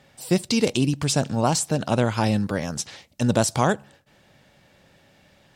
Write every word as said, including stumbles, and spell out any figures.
fifty to eighty percent less than other high-end brands. And the best part?